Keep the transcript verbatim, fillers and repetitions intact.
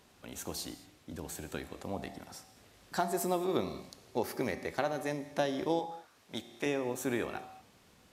に少し移動するということもできます。関節の部分を含めて体全体を密閉をするような